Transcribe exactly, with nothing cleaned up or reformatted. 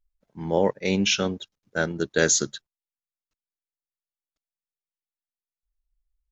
more ancient than the desert.